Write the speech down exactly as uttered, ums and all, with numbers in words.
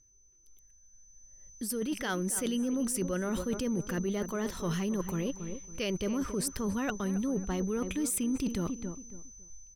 যদি কাউন্সেলিঙে মোক জীৱনৰ সৈতে মোকাবিলা কৰাত সহায় নকৰে তেন্তে মই সুস্থ হোৱাৰ অন্য উপায়বোৰক লৈ চিন্তিত।